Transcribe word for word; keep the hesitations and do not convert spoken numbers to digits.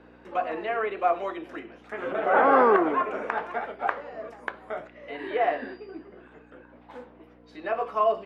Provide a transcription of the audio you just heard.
And narrated by Morgan Freeman. And yet, she never calls me